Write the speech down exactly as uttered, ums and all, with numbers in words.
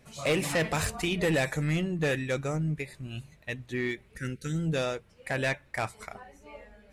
Elle fait partie de la commune de Logon-Birny et du canton de Calac-Cafra.